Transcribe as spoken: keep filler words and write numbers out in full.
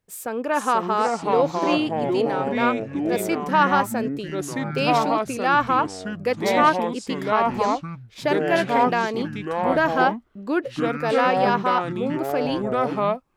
सङ्ग्रहाः लोह्री इति नाम्ना प्रसिद्धाः सन्ति, तेषु तिलाः, गच्छाक् इति खाद्यं, शर्करखण्डानि, गुडः, गुड्, कलायाः मूङ्गफली,